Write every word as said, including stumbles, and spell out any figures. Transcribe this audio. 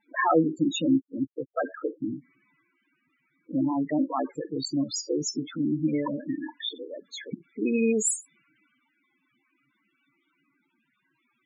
how you can change things just by clicking. And I don't like that there's no space between here and actually I just read these.